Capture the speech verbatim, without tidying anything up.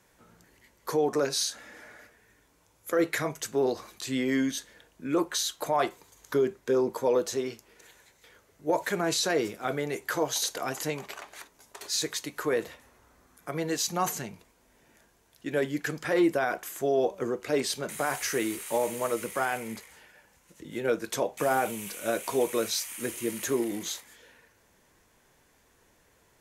Cordless, very comfortable to use, looks quite good build quality. What can I say? I mean, it cost, I think, sixty quid. I mean, it's nothing. You know, you can pay that for a replacement battery on one of the brand, you know, the top brand uh, cordless lithium tools.